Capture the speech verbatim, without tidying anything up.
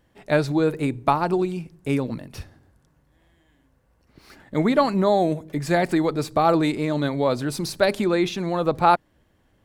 as with a bodily ailment. And we don't know exactly what this bodily ailment was. There's some speculation. One of the pop